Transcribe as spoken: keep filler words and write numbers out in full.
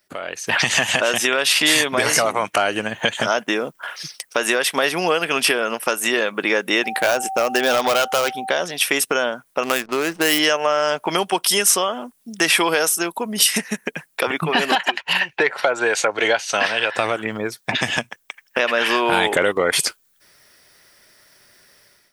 Faz. Fazia, eu acho que mais... Deu aquela vontade, né? Ah, deu. Fazia, eu acho que mais de um ano que eu não, tinha, não fazia brigadeiro em casa e tal. Daí minha namorada tava aqui em casa, a gente fez pra, pra nós dois. Daí ela comeu um pouquinho só, deixou o resto, daí eu comi. Acabei comendo tudo. Tem que fazer essa obrigação, né? Já tava ali mesmo. É, mas o... Ai, cara, eu gosto.